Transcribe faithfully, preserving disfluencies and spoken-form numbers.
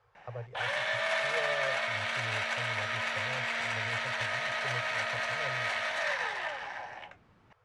Aber die Architektur, die Konservatismus, die